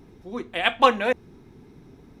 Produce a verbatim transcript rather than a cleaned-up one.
อุ้ยไอแอปเปิลเลย